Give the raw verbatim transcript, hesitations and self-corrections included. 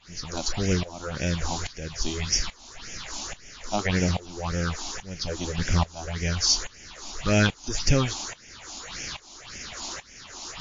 So that's Holy Water and Harvest Dead Seeds. I'll get into Holy Water once I get into combat, I guess. But this toast